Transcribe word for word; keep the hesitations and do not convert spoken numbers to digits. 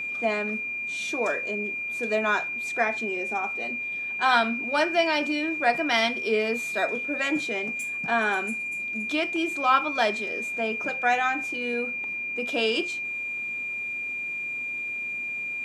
them short, and so they're not scratching you as often. Um, one thing I do recommend is start with prevention. Um, get these lava ledges. They clip right onto the cage.